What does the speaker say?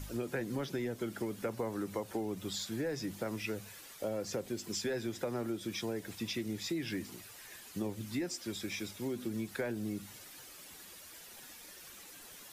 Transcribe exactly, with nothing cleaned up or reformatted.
Ну, Тань, можно я только вот добавлю по поводу связей? Там же, соответственно, связи устанавливаются у человека в течение всей жизни. Но в детстве существует уникальный